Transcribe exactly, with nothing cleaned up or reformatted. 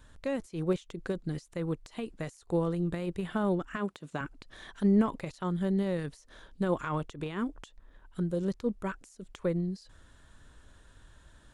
Gertie wished to goodness they would take their squalling baby home out of that, and not get on her nerves. No hour to be out, and the little brats of twins.